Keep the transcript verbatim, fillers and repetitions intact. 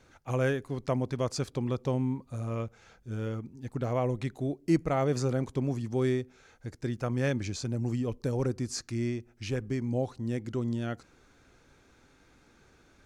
ale jako ta motivace v tomhletom uh, uh, jako dává logiku i právě vzhledem k tomu vývoji, který tam je, že se nemluví o teoreticky, že by mohl někdo nějak